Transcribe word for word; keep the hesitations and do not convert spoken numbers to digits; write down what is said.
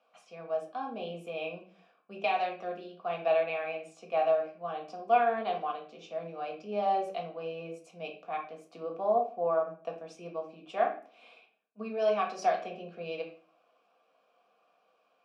Last year was amazing. We gathered thirty equine veterinarians together who wanted to learn and wanted to share new ideas and ways to make practice doable for the foreseeable future. We really have to start thinking creative